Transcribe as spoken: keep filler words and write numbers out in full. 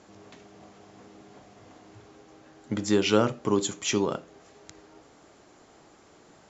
где жар против пчела